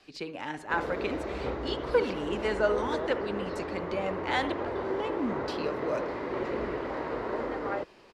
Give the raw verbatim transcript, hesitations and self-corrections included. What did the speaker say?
As Africans, equally, there's a lot that we need to condemn and plenty of work